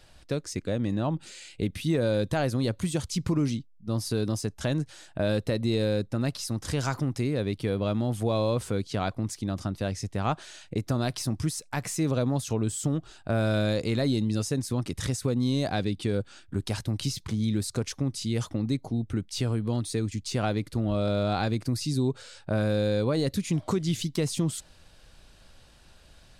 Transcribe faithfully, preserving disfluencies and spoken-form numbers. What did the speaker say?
TikTok, c'est quand même énorme. Et puis, euh, tu as raison, il y a plusieurs typologies dans, ce, dans cette trend. Euh, tu euh, en as qui sont très racontés, avec euh, vraiment voix off, euh, qui racontent ce qu'il est en train de faire, et cetera. Et tu en as qui sont plus axés vraiment sur le son. Euh, et là, il y a une mise en scène souvent qui est très soignée, avec euh, le carton qui se plie, le scotch qu'on tire, qu'on découpe, le petit ruban, tu sais, où tu tires avec ton, euh, avec ton ciseau. Euh, ouais, il y a toute une codification